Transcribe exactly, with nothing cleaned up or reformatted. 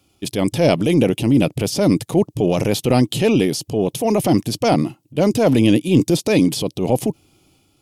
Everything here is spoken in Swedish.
Just det, en tävling där du kan vinna ett presentkort på restaurang Kellys på tvåhundrafemtio spänn. Den tävlingen är inte stängd så att du har fort